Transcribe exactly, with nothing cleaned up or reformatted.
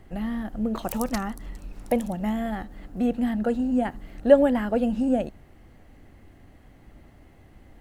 หน้ามึงขอโทษนะเป็นหัวหน้าบีบงานก็เหี้ยเรื่องเวลาก็ยังเหี้ย